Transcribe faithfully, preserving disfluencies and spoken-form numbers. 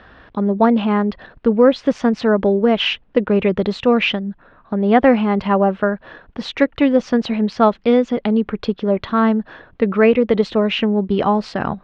On the one hand, the worse the censorable wish, the greater the distortion. On the other hand, however, the stricter the censor himself is at any particular time, the greater the distortion will be also.